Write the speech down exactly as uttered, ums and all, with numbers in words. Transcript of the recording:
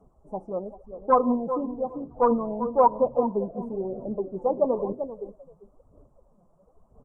por municipio con un enfoque en veintiséis de los veintiséis